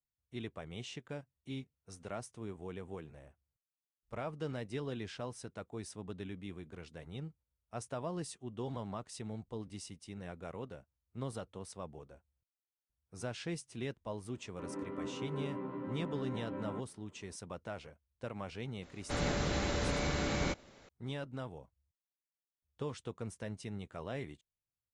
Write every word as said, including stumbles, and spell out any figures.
или помещика, и «Здравствуй, воля вольная». Правда, надела лишался такой свободолюбивый гражданин, оставалось у дома максимум полдесятины огорода, но зато свобода. За шесть лет ползучего раскрепощения не было ни одного случая саботажа, торможения крестьян. Ни одного. То, что Константин Николаевич